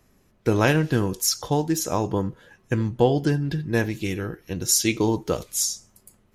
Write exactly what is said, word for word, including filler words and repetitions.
The liner notes called this album "emboldened navigator and the seagull duts".